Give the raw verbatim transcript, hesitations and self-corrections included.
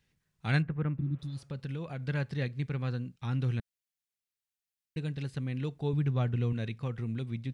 అనంతపురం ప్రభుత్వ ఆసుపత్రిలో అర్ధరాత్రి అగ్ని ప్రమాదం ఆందోళన. రెండు గంటల సమయంలో కోవిడ్ వార్డులో ఉన్న రికార్డ్ రూమ్లో విద్యుత్